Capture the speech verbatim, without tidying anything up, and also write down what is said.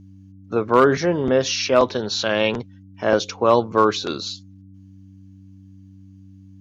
The version Miss Shelton sang has twelve verses.